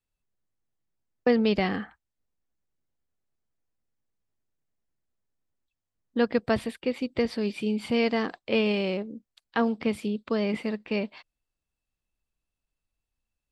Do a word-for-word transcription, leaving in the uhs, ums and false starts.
Pues mira, lo que pasa es que si te soy sincera, eh, aunque sí puede ser que